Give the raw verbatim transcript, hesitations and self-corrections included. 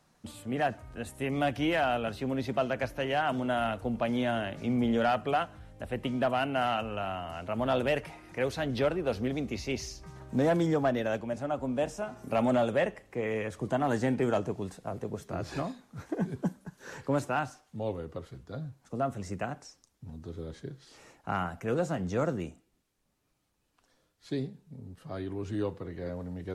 Mira, estem aquí a l'Arxiu Municipal de Castellar amb una companyia immillorable. De fet, tinc davant el Ramon Alberch, Creu Sant Jordi dos mil vint-i-sis. No hi ha millor manera de començar una conversa, Ramon Alberch, que escoltant a la gent riure al teu, al teu costat, no? Com estàs? Molt bé, perfecte. Escolta'm, felicitats. Moltes gràcies. Ah, Creu de Sant Jordi. Sí, em fa il·lusió perquè una mica